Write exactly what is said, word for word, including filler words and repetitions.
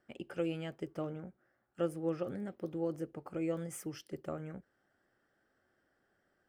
i krojenia tytoniu, rozłożony na podłodze pokrojony susz tytoniu,